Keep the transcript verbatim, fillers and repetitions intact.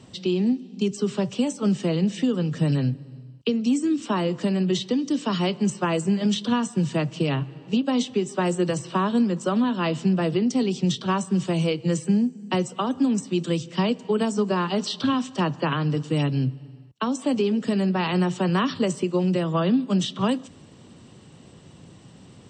stehen, die zu Verkehrsunfällen führen können. In diesem Fall können bestimmte Verhaltensweisen im Straßenverkehr, wie beispielsweise das Fahren mit Sommerreifen bei winterlichen Straßenverhältnissen, als Ordnungswidrigkeit oder sogar als Straftat geahndet werden. Außerdem können bei einer Vernachlässigung der Räum- und Streuzeit